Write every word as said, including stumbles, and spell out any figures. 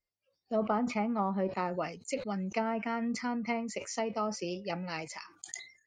老闆請我去大圍積運街間餐廳食西多士飲奶茶